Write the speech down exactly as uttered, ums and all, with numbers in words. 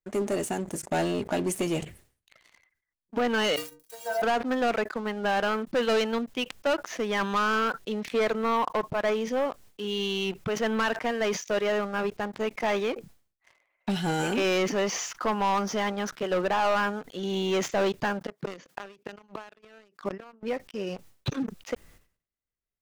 interesantes. ¿Cuál, cuál viste ayer? Bueno, eh, la verdad me lo recomendaron, pues lo vi en un TikTok, se llama Infierno o Paraíso y pues enmarca en la historia de un habitante de calle. Ajá. Eh, eso es como once años que lo graban y este habitante pues habita en un barrio de Colombia que se